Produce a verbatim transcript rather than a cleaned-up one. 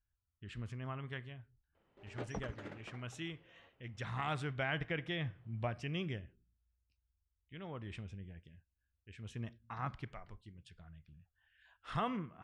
यीशु मसीह ने मालूम क्या किया? यीशु मसीह क्या किया? यीशु मसीह एक जहाज में बैठ करके बच नहीं गए। यू नो व्हाट यीशु मसीह ने क्या किया? यीशु मसीह ने आपके पापों की कीमत चुकाने के लिए, हम